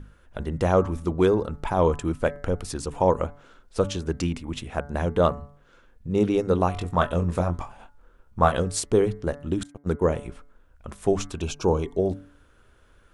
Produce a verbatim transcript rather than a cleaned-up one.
and endowed with the will and power to effect purposes of horror, such as the deed which he had now done, nearly in the light of my own vampire, my own spirit let loose from the grave, and forced to destroy all.